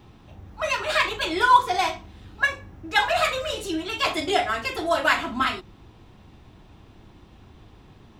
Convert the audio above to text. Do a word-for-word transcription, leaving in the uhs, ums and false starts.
มันยังไม่ทันได้เป็นลูกซะเลยมันยังไม่ทันได้มีชีวิตเลยแกจะเดือดร้อนแกจะโวยวายทำไม